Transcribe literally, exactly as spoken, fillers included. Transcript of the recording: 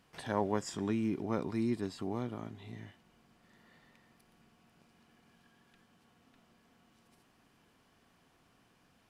tell what's lead, what lead is what on here.